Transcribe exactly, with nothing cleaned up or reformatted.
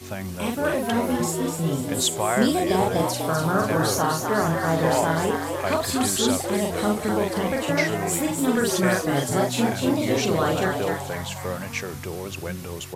thing that would inspire me. That's firmer or softer on either side. Helps you sleep at a comfortable temperature. Sleep Number smart beds let you individualize your build things, furniture, doors, windows.